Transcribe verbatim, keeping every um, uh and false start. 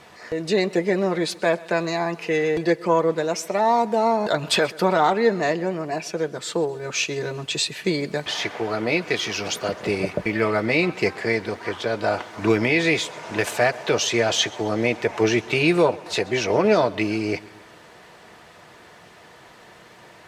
Gente che non rispetta neanche il decoro della strada, a un certo orario è meglio non essere da sole, uscire, non ci si fida. Sicuramente ci sono stati miglioramenti e credo che già da due mesi l'effetto sia sicuramente positivo. C'è bisogno di